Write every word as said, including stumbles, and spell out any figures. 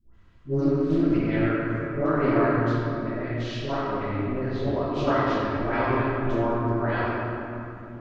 Moved through the air thirty yards and struck me with his full obstruction and routed toward the ground.